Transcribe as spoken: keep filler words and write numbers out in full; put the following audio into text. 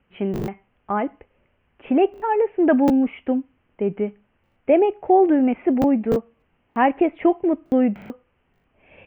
içinde. Alp, çilek tarlasında bulmuştum dedi. Demek kol düğmesi buydu. Herkes çok mutluydu.